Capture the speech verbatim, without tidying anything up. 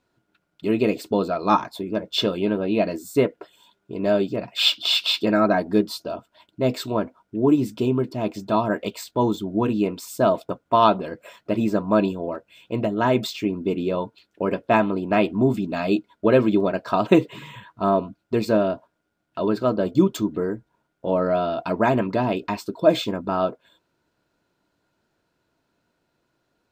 you're getting exposed a lot, so you gotta chill. You know, you gotta zip. You know, you gotta shh, shh, shh, and all that good stuff. Next one, Woody's gamertag's daughter exposed Woody himself, the father, that he's a money whore. In the live stream video, or the family night, movie night, whatever you want to call it, um, there's a, a what's called a YouTuber, or a, a random guy asked a question about